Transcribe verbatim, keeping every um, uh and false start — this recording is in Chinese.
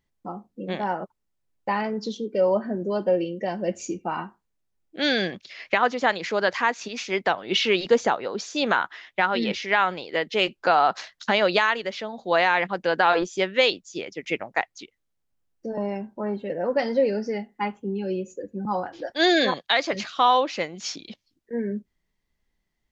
好，明嗯。白了。答案就是给我很多的灵感和启发。嗯，然后就像你说的，它其实等于是一个小游戏嘛，然后也嗯，是让你的这个很有压力的生活呀，然后得到一些慰藉，就这种感觉。对，我也觉得，我感觉这个游戏还挺有意思的，挺好玩的。那嗯，而且超神奇。嗯。